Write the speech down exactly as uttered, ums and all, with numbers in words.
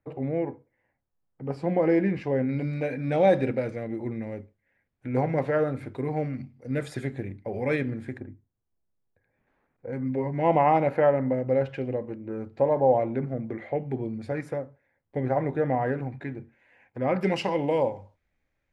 امور. بس هم قليلين شويه، الن- النوادر بقى زي ما بيقولوا النوادر، اللي هم فعلا فكرهم نفس فكري او قريب من فكري. ما معانا فعلا ب- بلاش تضرب الطلبه وعلمهم بالحب بالمسايسه. هم بيتعاملوا كده مع عيالهم كده. العيال دي ما شاء الله